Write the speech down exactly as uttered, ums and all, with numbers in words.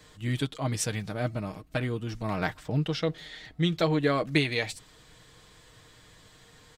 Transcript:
gyűjtött, ami szerintem ebben a periódusban a legfontosabb, mint ahogy a bé vé es